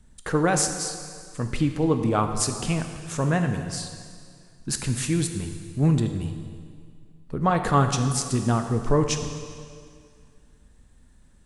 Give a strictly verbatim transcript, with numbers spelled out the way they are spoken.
Caresses from people of the opposite camp, from enemies. This confused me, wounded me. But my conscience did not reproach me.